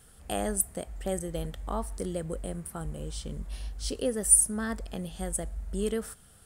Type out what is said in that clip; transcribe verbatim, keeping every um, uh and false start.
as the president of the Lebo M Foundation. She is a smart and has a beautiful